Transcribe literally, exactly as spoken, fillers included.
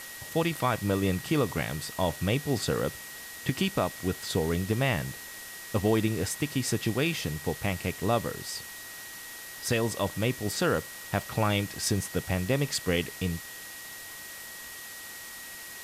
forty-five million kilograms of maple syrup to keep up with soaring demand, avoiding a sticky situation for pancake lovers. Sales of maple syrup have climbed since the pandemic spread in